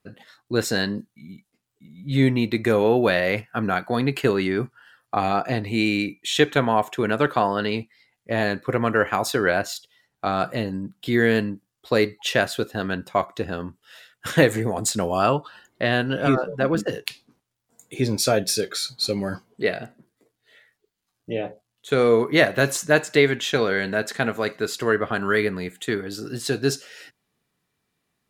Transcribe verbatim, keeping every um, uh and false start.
listen, you need to go away. I'm not going to kill you. Uh, and he shipped him off to another colony and put him under house arrest. Uh, and Giran played chess with him and talked to him every once in a while. And uh, that was it. He's inside six somewhere. Yeah. Yeah. So yeah, that's that's David Schiller, and that's kind of like the story behind Reagan Leaf too. Is so this